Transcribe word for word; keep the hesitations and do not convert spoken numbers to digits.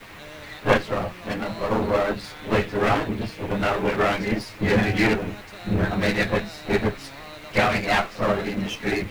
That's right. And uh, all roads lead to Rome. We just want to know where Rome is. Yeah, beautiful. I mean, if it's if it's going outside of industry,